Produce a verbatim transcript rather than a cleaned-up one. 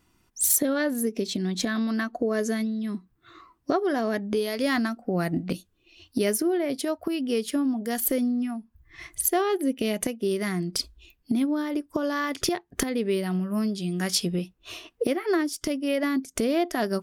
Ssewazzike kino kyamunakuwaza nnyo. Wabula wadde yali anakuwadde, yazuula ekyokuyiga eky'omugaso ennyo. Ssewazzike yategeera nti ne bw'alikola atya talibeera mulungi nga Kibe, era n'akitegeera nti teyeetaaga